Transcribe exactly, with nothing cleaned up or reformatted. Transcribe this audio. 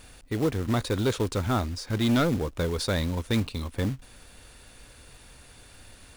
It would have mattered little to Hans had he known what they were saying or thinking of him.